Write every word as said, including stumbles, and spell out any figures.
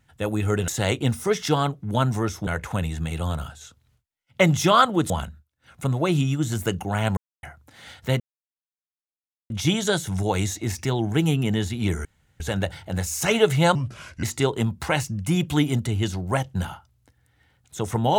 that we heard him say in First John one, verse one, our twenties made on us. And John would one, from the way he uses the grammar there, that Jesus' voice is still ringing in his ears, and the, and the sight of him is still impressed deeply into his retina. So from all